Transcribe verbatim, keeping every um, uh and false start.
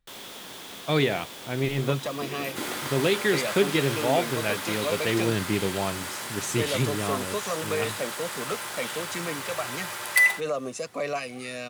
Oh yeah, I mean the, the Lakers could get involved in that deal, but they wouldn't be the ones receiving Giannis. Phước Long B, thành phố Thủ Đức, thành phố Hồ Chí Minh các bạn nhé. Bây giờ mình sẽ quay lại